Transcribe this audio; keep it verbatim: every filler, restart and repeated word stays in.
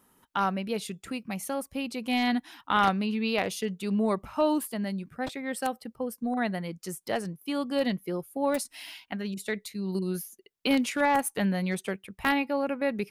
Uh, maybe I should tweak my sales page again. Um, maybe I should do more posts, and then you pressure yourself to post more, and then it just doesn't feel good and feel forced. And then you start to lose interest, and then you start to panic a little bit because